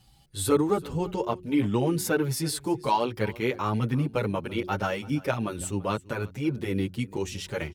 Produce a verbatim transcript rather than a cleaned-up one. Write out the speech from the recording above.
ضرورت ہو تو اپنی لون سروسز کو کال کر کے آمدنی پر مبنی ادائیگی کا منصوبہ ترتیب دینے کی کوشش کریں۔